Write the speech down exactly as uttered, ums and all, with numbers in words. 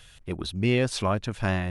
It was mere sleight of hand.